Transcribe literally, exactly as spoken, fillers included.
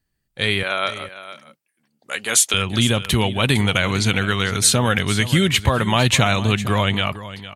a, uh, a uh, I guess the lead up to a wedding that I was in earlier this summer, and it was a huge part of my childhood growing up.